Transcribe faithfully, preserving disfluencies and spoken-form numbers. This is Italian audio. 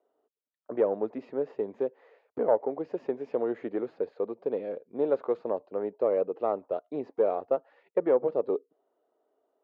abbiamo moltissime assenze, però con queste assenze siamo riusciti lo stesso ad ottenere nella scorsa notte una vittoria ad Atlanta insperata e abbiamo portato